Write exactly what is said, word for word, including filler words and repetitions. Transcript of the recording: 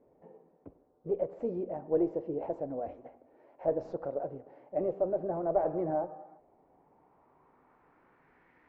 مئة سيئة وليس فيه حسنة واحدة. هذا السكر الأبيض، يعني صنفنا هنا بعض منها